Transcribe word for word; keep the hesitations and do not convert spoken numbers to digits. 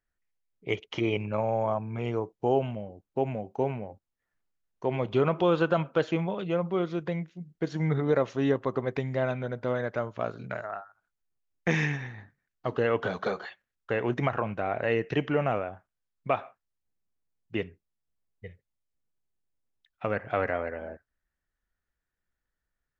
Es que no, amigo, ¿cómo? ¿Cómo? ¿Cómo? ¿Cómo? Yo no puedo ser tan pésimo, yo no puedo ser tan pésimo en geografía porque me estén ganando en esta vaina tan fácil. Nada. Ok, ok, ok, ok. Ok, última ronda. Eh, triple o nada. Va. Bien, bien. A ver, a ver, a ver, a ver.